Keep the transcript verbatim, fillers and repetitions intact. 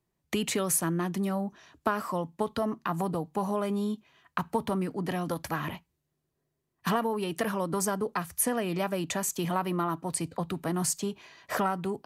Týčil sa nad ňou, páchol potom a vodou poholení a potom ju udrel do tváre. Hlavou jej trhlo dozadu a v celej ľavej časti hlavy mala pocit otupenosti, chladu